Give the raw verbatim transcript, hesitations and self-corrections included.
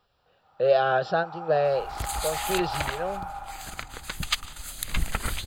They are something like conspiracy, you know.